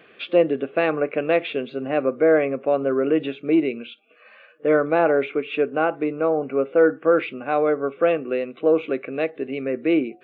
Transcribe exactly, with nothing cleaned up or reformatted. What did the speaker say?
extended to family connections and have a bearing upon their religious meetings. There are matters which should not be known to a third person, however friendly and closely connected he may be.